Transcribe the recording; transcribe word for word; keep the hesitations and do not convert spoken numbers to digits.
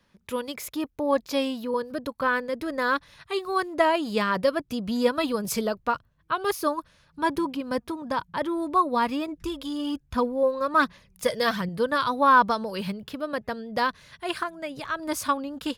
ꯏꯂꯦꯛꯇ꯭ꯔꯣꯅꯤꯛꯁꯀꯤ ꯄꯣꯠ ꯆꯩ ꯌꯣꯟꯕ ꯗꯨꯀꯥꯟ ꯑꯗꯨꯅ ꯑꯩꯉꯣꯟꯗ ꯌꯥꯗꯕ ꯇꯤ. ꯚꯤ. ꯑꯃ ꯌꯣꯟꯁꯤꯜꯂꯛꯄ ꯑꯃꯁꯨꯡ ꯃꯗꯨꯒꯤ ꯃꯇꯨꯡꯗ ꯑꯔꯨꯕ ꯋꯥꯔꯦꯟꯇꯤꯒꯤ ꯊꯧꯑꯣꯡ ꯑꯃ ꯆꯠꯅꯍꯟꯗꯨꯅ ꯑꯋꯥꯕ ꯑꯃ ꯑꯣꯏꯍꯟꯈꯤꯕ ꯃꯇꯝꯗ ꯑꯩꯍꯥꯛꯅ ꯌꯥꯝꯅ ꯁꯥꯎꯅꯤꯡꯈꯤ ꯫